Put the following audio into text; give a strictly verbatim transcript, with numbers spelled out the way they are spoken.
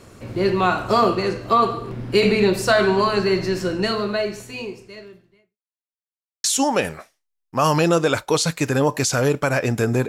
That's my uncle, that's uncle. It be them certain ones that just never make sense. Resumen, más o menos, de las cosas que tenemos que saber para entender